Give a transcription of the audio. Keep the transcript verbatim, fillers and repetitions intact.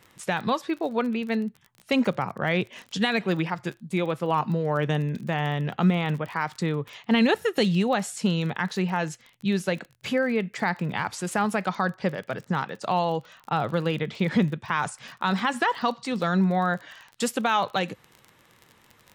that most people wouldn't even think about, right? Genetically, we have to deal with a lot more than than a man would have to. And I know that the U S team actually has used like period tracking apps. This sounds like a hard pivot, but it's not. It's all uh, related here in the past. Um, has that helped you learn more just about like